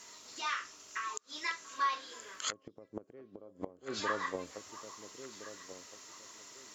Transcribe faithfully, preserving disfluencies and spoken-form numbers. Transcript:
Я Алина Марина. Хочу посмотреть брат два. Брат два. Хочу посмотреть брат два.